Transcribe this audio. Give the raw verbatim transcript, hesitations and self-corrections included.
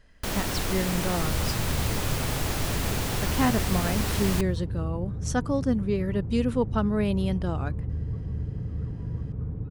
Cats rearing dogs. A cat of mine, a few years ago, suckled and reared a beautiful Pomeranian dog.